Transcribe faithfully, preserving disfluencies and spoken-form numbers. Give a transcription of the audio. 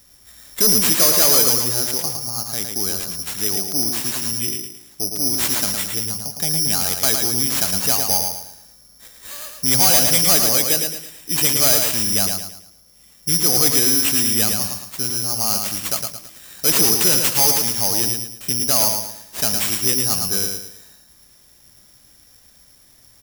就你去高价位的东西，他说啊妈太贵了什么之类，我不如吃新月，我不如吃享食天堂。我干你娘嘞！拜托你去想一下好不好？你花两千块怎么会跟一千块吃一样？你怎么会觉得是吃一样啊？这是他妈的智障！而且我真的超级讨厌听到享食天堂的